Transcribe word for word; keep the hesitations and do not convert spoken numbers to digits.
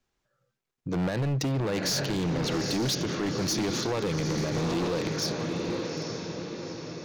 The Menindee Lake scheme has reduced the frequency of flooding in the Menindee Lakes.